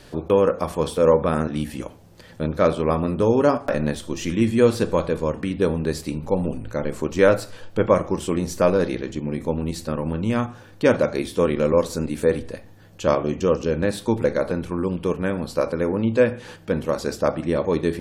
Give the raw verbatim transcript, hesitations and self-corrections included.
Autor a fost Robin Livio. În cazul amândouă, Enescu și Livio, se poate vorbi de un destin comun, ca refugiați pe parcursul instalării regimului comunist în România, chiar dacă istoriile lor sunt diferite. Cea a lui George Enescu, plecat într-un lung turneu în Statele Unite pentru a se stabili apoi definitiv